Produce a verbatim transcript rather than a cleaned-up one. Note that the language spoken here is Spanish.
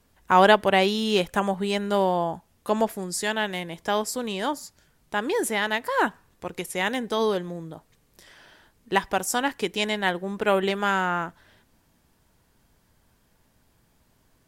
ahora por ahí estamos viendo cómo funcionan en Estados Unidos, también se dan acá, porque se dan en todo el mundo. Las personas que tienen algún problema